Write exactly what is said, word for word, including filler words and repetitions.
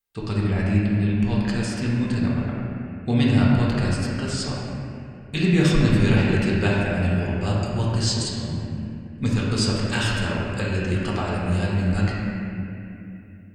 تقدم العديد من البودكاست المتنوعة، ومنها بودكاست قصة اللي بياخذنا في رحلة البحث عن الغرباء وقصصهم، مثل قصة أختر الذي قطع المياه من مكة.